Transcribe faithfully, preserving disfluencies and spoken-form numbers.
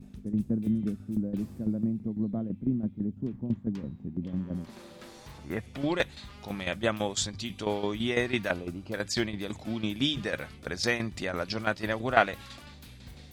per intervenire sul riscaldamento globale prima che le sue conseguenze divengano. Eppure, come abbiamo sentito ieri dalle dichiarazioni di alcuni leader presenti alla giornata inaugurale,